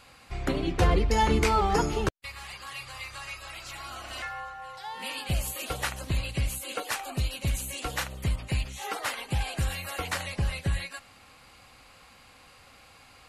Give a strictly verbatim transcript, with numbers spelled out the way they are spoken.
तेरी प्यारी प्यारी वो आँखें